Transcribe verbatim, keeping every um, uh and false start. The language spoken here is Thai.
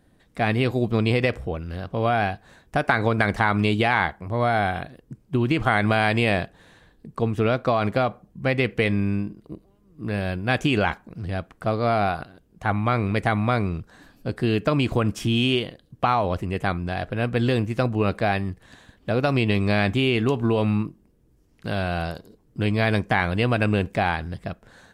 การที่จะควบคุมตรงนี้ให้ได้ผลนะเพราะว่าถ้าต่างคนต่างทำเนี่ยยากเพราะว่าดูที่ผ่านมาเนี่ยกรมศุลกากรก็ไม่ได้เป็นหน้าที่หลักนะครับเขาก็ทำมั่งไม่ทำมั่งก็คือต้องมีคนชี้เป้าถึงจะทำได้เพราะฉะนั้นเป็นเรื่องที่ต้องบูรณาการแล้วก็ต้องมีหน่วยงานที่รวบรวมหน่วยงานต่างๆเหล่านี้มาดำเนินการนะครับ